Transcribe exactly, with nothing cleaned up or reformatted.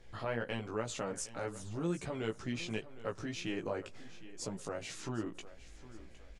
higher end restaurants, I've really come to appreciate appreciate like some fresh fruit.